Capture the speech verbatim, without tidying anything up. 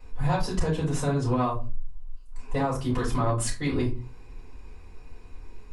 Perhaps a touch of the sun as well. The housekeeper smiled discreetly.